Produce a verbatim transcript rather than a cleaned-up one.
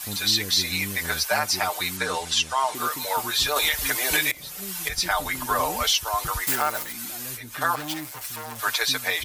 to succeed, because that's how we build stronger, more resilient communities. It's how we grow a stronger economy, encouraging participation.